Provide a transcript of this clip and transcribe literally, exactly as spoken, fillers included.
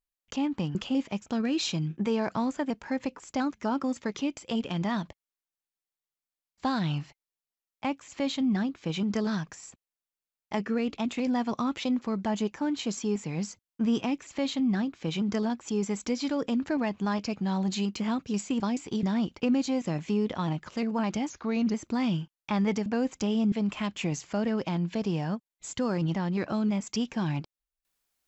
Camping cave exploration. They are also the perfect stealth goggles for kids eight and up. five. X-Vision Night Vision Deluxe. A great entry-level option for budget-conscious users, the X-Vision Night Vision Deluxe uses digital infrared light technology to help you see icy night. Images are viewed on a clear widescreen display, and the device both day and night captures photo and video, storing it on your own S D card.